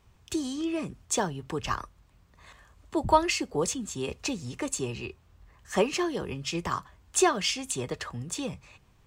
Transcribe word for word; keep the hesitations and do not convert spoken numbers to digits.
第一任教育部长。不光是国庆节这一个节日，很少有人知道教师节的重建